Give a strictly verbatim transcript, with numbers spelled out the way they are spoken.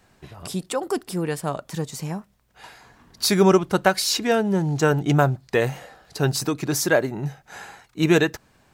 귀 쫑긋 기울여서 들어주세요. 지금으로부터 딱 십여 년 전 이맘때 전치도 기도 쓰라린 이별의